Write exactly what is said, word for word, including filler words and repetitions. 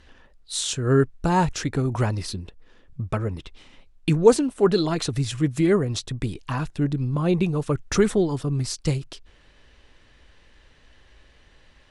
Sir Patrick O'Grandison, Baronet, it wasn't for the likes of his reverence to be after the minding of a trifle of a mistake.